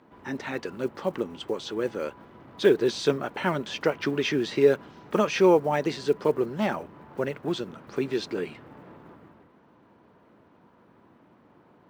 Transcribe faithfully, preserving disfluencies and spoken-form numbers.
and had no problems whatsoever. So there's some apparent structural issues here, but not sure why this is a problem now when it wasn't previously.